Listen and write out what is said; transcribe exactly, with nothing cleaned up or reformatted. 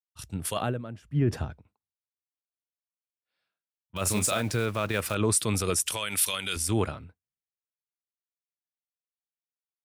achten, vor allem an Spieltagen. Was uns einte, war der Verlust unseres treuen Freundes Soran.